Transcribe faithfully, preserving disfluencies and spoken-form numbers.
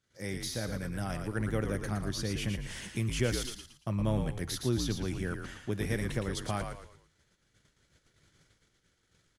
age seven and nine. We're going to go to that conversation in just a moment, exclusively here with the Hidden Killers Pod.